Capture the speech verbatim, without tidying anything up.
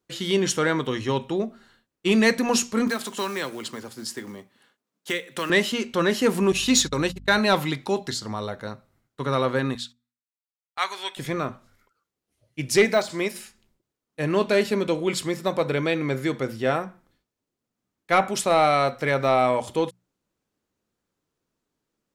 έχει γίνει ιστορία με το γιο του. Είναι έτοιμος πριν την αυτοκτονία ο Will Smith αυτή τη στιγμή. Και τον έχει, τον έχει ευνουχίσει, τον έχει κάνει αυλικό της, ρε μαλάκα. Το καταλαβαίνεις? Άκου εδώ και φίνα. Η Jada Smith, ενώ τα είχε με τον Will Smith, ήταν παντρεμένη με δύο παιδιά. Κάπου στα τριάντα οκτώ